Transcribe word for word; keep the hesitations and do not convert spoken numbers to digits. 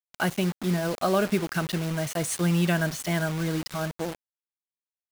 I think, you know, a lot of people come to me and they say, Selena, you don't understand, I'm really time poor.